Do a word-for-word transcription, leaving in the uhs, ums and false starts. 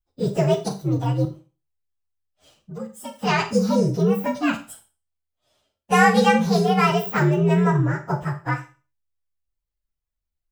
utover ettermiddagen. Bortsett fra i helgene, så klart. Da vil han heller være sammen med mamma og pappa.